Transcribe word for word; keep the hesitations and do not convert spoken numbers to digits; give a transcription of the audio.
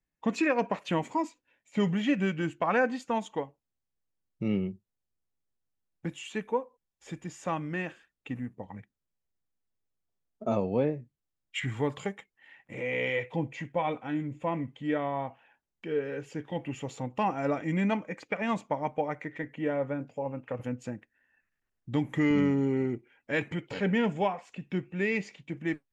Quand il est reparti en France, c'est obligé de, de se parler à distance, quoi. Hmm. Mais tu sais quoi? C'était sa mère qui lui parlait. Ah ouais? Tu vois le truc? Et quand tu parles à une femme qui a euh, cinquante ou soixante ans, elle a une énorme expérience par rapport à quelqu'un qui a vingt-trois, vingt-quatre, vingt-cinq. Donc, Hmm. euh, elle peut très bien voir ce qui te plaît, ce qui te plaît